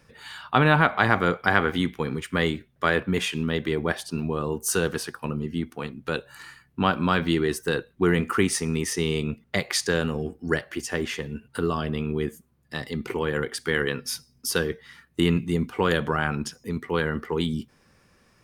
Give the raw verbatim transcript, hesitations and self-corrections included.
I mean, I have, I have a, I have a viewpoint which may, by admission, may be a Western world service economy viewpoint, but my my view is that we're increasingly seeing external reputation aligning with uh, employer experience. So the the employer brand, employer employee